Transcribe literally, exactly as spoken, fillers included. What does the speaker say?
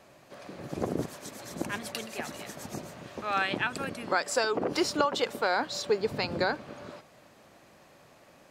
And it's windy out here. Right, how do I do that? Right, so dislodge it first with your finger.